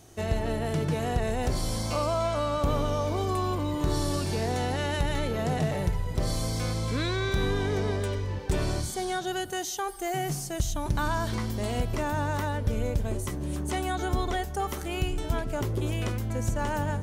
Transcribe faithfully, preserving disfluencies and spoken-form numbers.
Yeah, yeah. Oh, yeah, yeah. Mm. Seigneur, je veux te chanter ce chant avec allégresse. Seigneur, je voudrais t'offrir un cœur qui te satisfait.